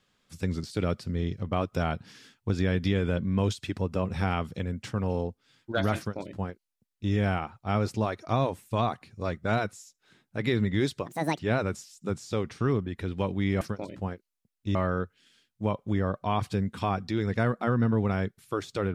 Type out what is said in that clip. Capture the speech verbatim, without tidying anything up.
The things that stood out to me about that was the idea that most people don't have an internal reference, reference point. point. Yeah. I was like, oh, fuck. Like that's, that gave me goosebumps. I was like, yeah, that's, that's so true, because what we reference point. point are what we are often caught doing. Like I, I remember when I first started